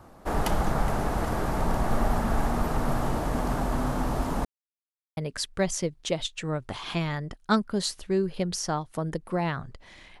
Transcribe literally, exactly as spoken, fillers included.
An expressive gesture of the hand, Uncas threw himself on the ground